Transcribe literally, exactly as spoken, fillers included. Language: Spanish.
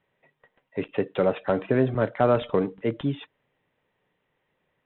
Excepto las canciones marcadas con X.